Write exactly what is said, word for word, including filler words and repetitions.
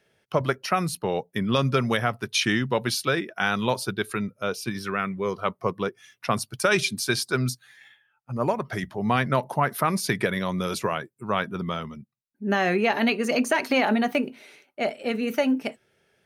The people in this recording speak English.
public transport. In London, we have the Tube, obviously, and lots of different uh, cities around the world have public transportation systems. And a lot of people might not quite fancy getting on those right, right at the moment. No, yeah, and it's exactly. I mean, I think if you think